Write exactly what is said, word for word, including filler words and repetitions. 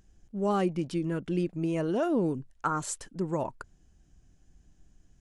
"Why did you not leave me alone?" asked the rock.